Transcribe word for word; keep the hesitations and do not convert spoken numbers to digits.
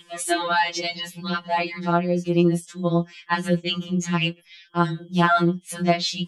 so much. I just love that your daughter is getting this tool as a thinking type um, young so that she